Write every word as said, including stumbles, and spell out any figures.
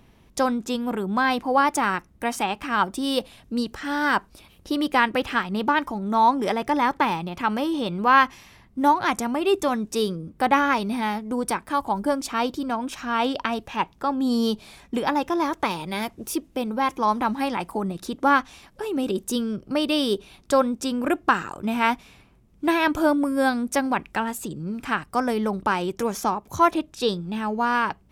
จนจริงหรือไม่เพราะว่าจากกระแสข่าวที่มีภาพที่มีการไปถ่ายในบ้านของน้องหรืออะไรก็แล้วแต่เนี่ยทำให้เห็นว่าน้องอาจจะไม่ได้จนจริงก็ได้นะคะดูจากข้าวของเครื่องใช้ที่น้องใช้ iPad ก็มีหรืออะไรก็แล้วแต่นะที่เป็นแวดล้อมทำให้หลายคนเนี่ยคิดว่าเอ้ยไม่ได้จริงไม่ได้จนจริงหรือเปล่านะคะนายอำเภอเมืองจังหวัดกาฬสินธุ์ค่ะก็เลยลงไปตรวจสอบข้อเท็จจริงนะคะว่า